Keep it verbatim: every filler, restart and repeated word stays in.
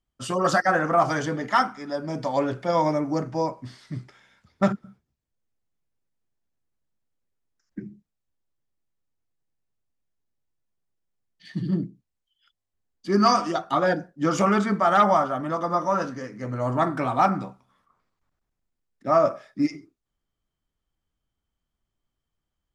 Solo sacar el brazo y se me cae y les meto o les pego con el cuerpo. Sí, no, y a a ver, yo solo sin paraguas, a mí lo que me jode es que, que me los van clavando. Claro, y